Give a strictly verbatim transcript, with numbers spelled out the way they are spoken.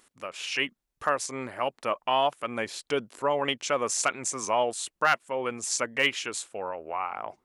The sheep person helped her off, and they stood throwing each other sentences all spratful and sagacious for a while.